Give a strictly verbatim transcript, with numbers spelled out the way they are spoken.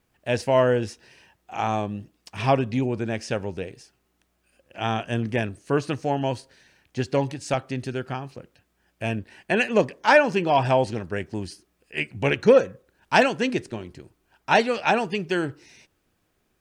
as far as um, how to deal with the next several days. Uh, and again, first and foremost, just don't get sucked into their conflict. And and look, I don't think all hell's going to break loose, but it could. I don't think it's going to. I don't. I don't think they're.